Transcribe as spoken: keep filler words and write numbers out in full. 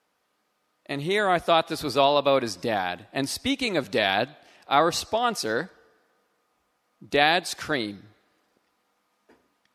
And here I thought this was all about his dad. And speaking of dad, our sponsor, Dad's Cream.